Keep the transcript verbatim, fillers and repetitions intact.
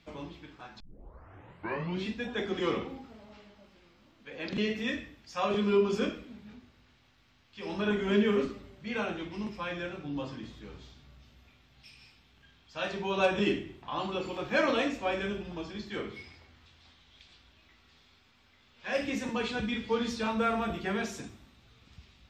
bir hançer. Şiddetle kılıyorum. Ve emniyeti, savcılığımızın ki onlara güveniyoruz, bir an önce bunun faillerini bulmasını istiyoruz. Sadece bu olay değil, Anamur'da olan her olayın faillerini bulunmasını istiyoruz. Herkesin başına bir polis, jandarma dikemezsin.